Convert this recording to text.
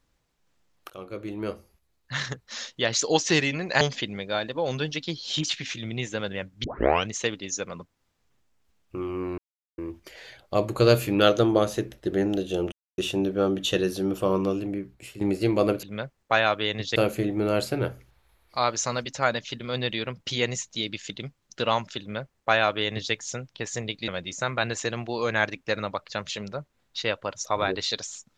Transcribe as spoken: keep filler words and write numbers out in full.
Kanka bilmiyorum. Ya işte o serinin en filmi galiba. Ondan önceki hiçbir filmini izlemedim. Yani bir tanesi bile izlemedim. Hmm. Abi bu kadar filmlerden bahsettik de benim de canım çekti. Şimdi ben bir çerezimi falan alayım, bir bir film izleyeyim. Bana bir Filmi. Bayağı beğenecek. tane filmi versene. Abi sana bir tane film öneriyorum. Piyanist diye bir film. Dram filmi. Bayağı beğeneceksin. Kesinlikle izlemediysen. Ben de senin bu önerdiklerine bakacağım şimdi. Şey yaparız, haberleşiriz.